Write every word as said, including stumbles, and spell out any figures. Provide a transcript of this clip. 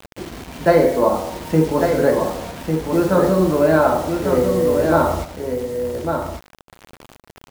ダイエットは成功ダイエットは成功有酸素運動や有酸素運動やまあ